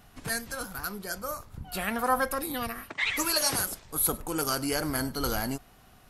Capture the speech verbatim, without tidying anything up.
मैंने तो हरामजादो जानवरों पे तो नहीं हो रहा। तू भी लगा मास्क। सबको लगा दिया यार, मैंने तो लगाया नहीं।